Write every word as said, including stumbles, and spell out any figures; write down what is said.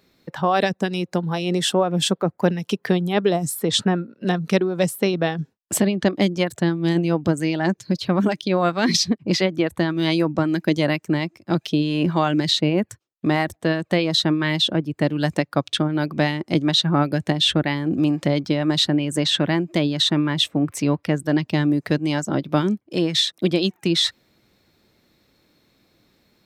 Ha arra tanítom, ha én is olvasok, akkor neki könnyebb lesz, és nem, nem kerül veszélybe? Szerintem egyértelműen jobb az élet, hogyha valaki olvas, és egyértelműen jobb annak a gyereknek, aki hall mesét, mert teljesen más agyi területek kapcsolnak be egy mesehallgatás során, mint egy mesenézés során, teljesen más funkciók kezdenek el működni az agyban, és ugye itt is